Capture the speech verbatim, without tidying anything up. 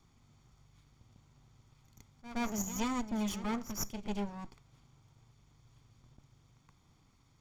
Как сделать межбанковский перевод?